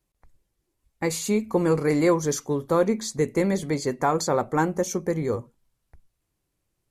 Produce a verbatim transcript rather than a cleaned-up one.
Així com els relleus escultòrics de temes vegetals a la planta superior.